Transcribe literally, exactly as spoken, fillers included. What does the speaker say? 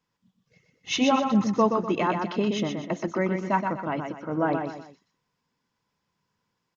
She often spoke of the abdication as the greatest sacrifice of her life.